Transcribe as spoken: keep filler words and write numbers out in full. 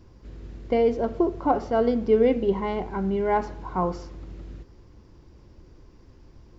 there is a food court selling durian behind Amira's house